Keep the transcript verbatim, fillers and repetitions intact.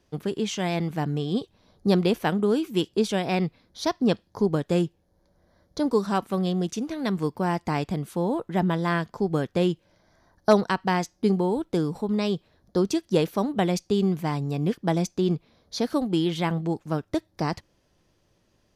với Israel và Mỹ nhằm để phản đối việc Israel sáp nhập khu bờ Tây. Trong cuộc họp vào ngày mười chín tháng năm vừa qua tại thành phố Ramallah, khu bờ Tây, ông Abbas tuyên bố từ hôm nay, Tổ chức Giải phóng Palestine và Nhà nước Palestine sẽ không bị ràng buộc vào tất cả